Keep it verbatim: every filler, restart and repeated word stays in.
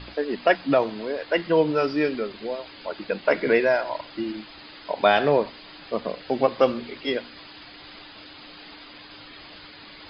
Chắc chỉ tách đồng với tách nhôm ra riêng được đúng không? Họ chỉ cần tách cái đấy ra họ thì họ bán thôi, không quan tâm cái kia.